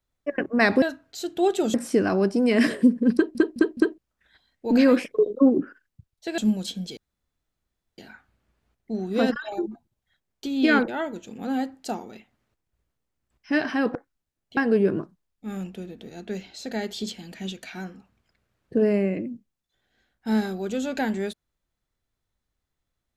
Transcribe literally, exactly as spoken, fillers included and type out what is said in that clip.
买不这是多久？起了，我今年我看没有收入，这个是母亲节呀，五好像月的第第第二二个周末，那还早哎。还有还有半个月嘛。嗯，对对对啊，对，是该提前开始看了。对，哎，我就是感觉